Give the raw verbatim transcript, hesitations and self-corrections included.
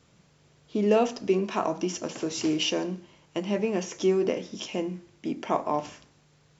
He loved being part of this association and having a skill that he can be proud of.